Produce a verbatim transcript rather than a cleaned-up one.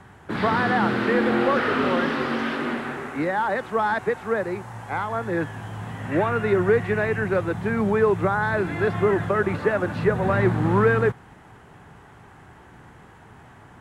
Try it out. See if it's working for him. Yeah, it's ripe. It's ready. Alan is one of the originators of the two-wheel drives. This little thirty-seven Chevrolet really